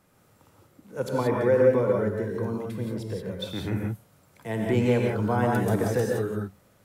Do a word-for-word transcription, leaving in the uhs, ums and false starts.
That's my bread and butter right there, going between these pickups. Mm-hmm. And being able to combine them, like I said, for